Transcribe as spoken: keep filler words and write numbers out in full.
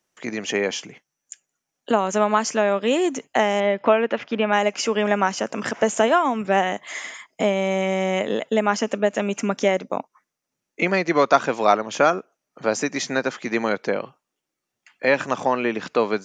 התפקידים שיש לי. לא, זה ממש לא יוריד, כל התפקידים האלה קשורים למה שאתה מחפש היום, ולמה שאתה בעצם מתמקד בו. אם הייתי באותה חברה למשל, ועשיתי שני תפקידים או יותר, איך נכון לי לכתוב את